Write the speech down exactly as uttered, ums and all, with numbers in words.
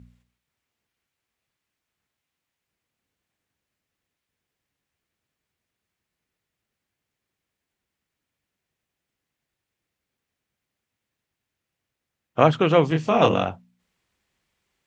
Eu acho que eu já ouvi falar.